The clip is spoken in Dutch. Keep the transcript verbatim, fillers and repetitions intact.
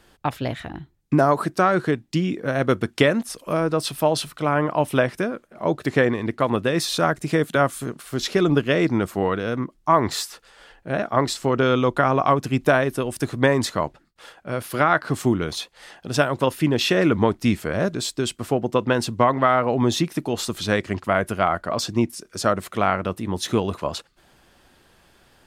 afleggen? Nou, getuigen die uh, hebben bekend uh, dat ze valse verklaringen aflegden. Ook degene in de Canadese zaak, die geven daar v- verschillende redenen voor. De, um, angst. Eh, angst voor de lokale autoriteiten of de gemeenschap. Uh, wraakgevoelens. Er zijn ook wel financiële motieven. Hè? Dus, dus bijvoorbeeld dat mensen bang waren om een ziektekostenverzekering kwijt te raken als ze niet zouden verklaren dat iemand schuldig was.